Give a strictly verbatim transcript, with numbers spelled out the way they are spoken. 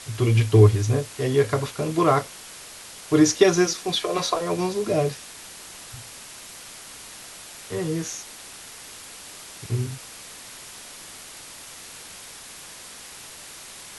estrutura de torres, né? E aí acaba ficando buraco. Por isso que às vezes funciona só em alguns lugares. É isso. Hum.